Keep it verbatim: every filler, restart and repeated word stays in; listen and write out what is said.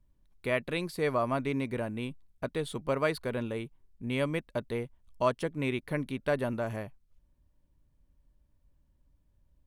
Catering ਸੇਵਾਵਾਂ ਦੀ ਨਿਗਰਾਨੀ ਅਤੇ ਸੁਪਰਵਾਈਜ਼ ਕਰਨ ਲਈ ਨਿਯਮਿਤ ਅਤੇ ਔਚਕ ਨਿਰੀਖਣ ਕੀਤਾ ਜਾਂਦਾ ਹੈ।